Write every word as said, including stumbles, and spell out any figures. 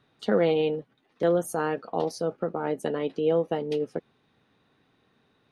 terrain, De La Salle also provides an ideal venue for